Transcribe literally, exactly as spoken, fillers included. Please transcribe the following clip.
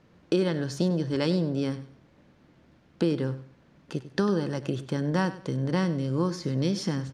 eran los indios de la India, pero que toda la cristiandad tendrá negocio en ellas,